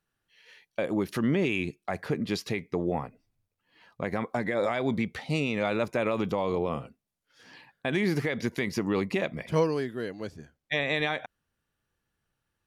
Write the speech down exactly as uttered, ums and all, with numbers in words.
Uh, for me, I couldn't just take the one. Like I'm, I, I would be pained if I left that other dog alone. And these are the types of things that really get me. Totally agree. I'm with you. And, and I,